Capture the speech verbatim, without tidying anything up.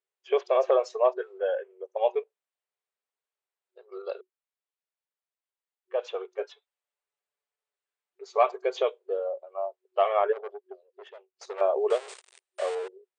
شفت مثلا صناعة ال- الطماطم، ال- الكاتشب الكاتشب صناعة الكاتشب، آه، أنا بتعامل عليها برضه كميوتيشن سنة أولى أو